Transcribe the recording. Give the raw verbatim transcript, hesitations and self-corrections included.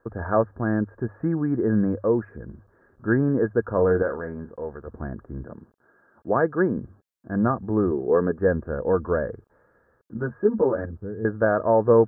to houseplants to seaweed in the ocean, green is the color that reigns over the plant kingdom. Why green, and not blue or magenta or gray? The simple answer is that although